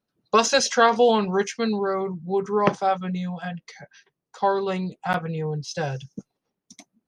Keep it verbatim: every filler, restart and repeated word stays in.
Buses travel on Richmond Road, Woodroffe Avenue and Carling Avenue instead.